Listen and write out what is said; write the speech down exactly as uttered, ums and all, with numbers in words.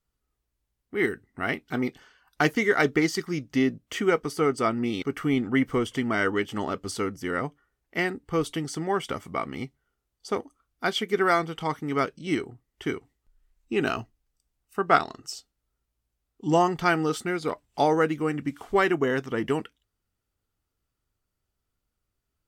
Weird, right? I mean, I figure I basically did two episodes on me between reposting my original episode zero and posting some more stuff about me, so I should get around to talking about you, too. You know, for balance. Long-time listeners are already going to be quite aware that I don't